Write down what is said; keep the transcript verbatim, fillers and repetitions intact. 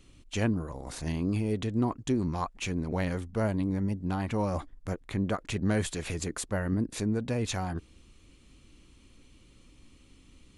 general thing, he did not do much in the way of burning the midnight oil, but conducted most of his experiments in the daytime.